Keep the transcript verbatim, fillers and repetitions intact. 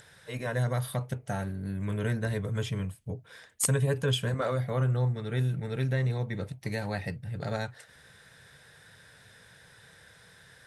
هيجي عليها بقى الخط بتاع المونوريل ده هيبقى ماشي من فوق. بس انا في حته مش فاهمها قوي، حوار ان هو المونوريل المونوريل ده يعني هو بيبقى في اتجاه واحد، هيبقى بقى